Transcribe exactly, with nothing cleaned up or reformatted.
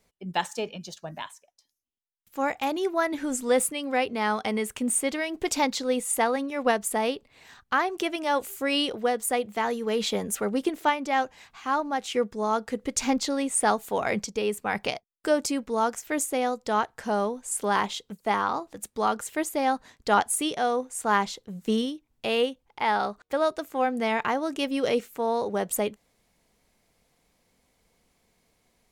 invested in just one basket. For anyone who's listening right now and is considering potentially selling your website, I'm giving out free website valuations where we can find out how much your blog could potentially sell for in today's market. Go to blogsforsale.co slash val. That's blogsforsale.co slash V A L. Fill out the form there. I will give you a full website